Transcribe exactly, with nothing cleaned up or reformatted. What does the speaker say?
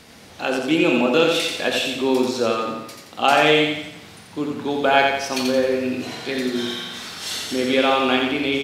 as being a mother as she goes, uh, I could go back somewhere in, till maybe around nineteen eighty.